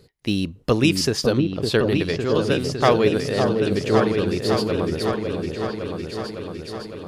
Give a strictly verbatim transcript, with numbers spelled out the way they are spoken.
the belief the system belief of certain belief individuals, and probably the majority belief system on this.